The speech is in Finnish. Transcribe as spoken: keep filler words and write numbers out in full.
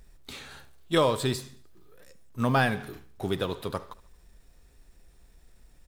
Joo, siis no mä en kuvitellut tuota